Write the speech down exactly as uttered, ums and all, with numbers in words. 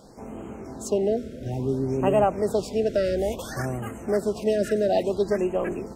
सुनो, अगर आपने सच नहीं बताया ना, मैं सच में यहाँ से नाराज होकर चली जाऊंगी।